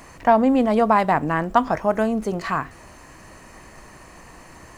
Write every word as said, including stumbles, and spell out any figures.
เราไม่มีนโยบายแบบนั้นต้องขอโทษด้วยจริงๆค่ะ